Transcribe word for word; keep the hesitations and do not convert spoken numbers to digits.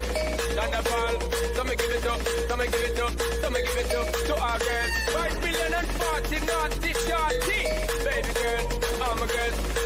Thunderball, so me give it up, so me give it up, so me give it up to our girls. Five million and forty naughty shorty, baby girl, all my girls.